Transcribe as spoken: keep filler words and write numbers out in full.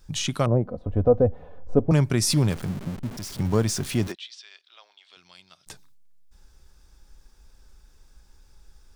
și ca noi, ca societate, să punem presiune pentru ca aceste schimbări să fie decise